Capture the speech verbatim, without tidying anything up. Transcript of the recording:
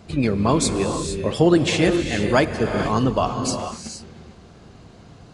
Clicking your mouse wheel or holding shift and right-clicking on the box.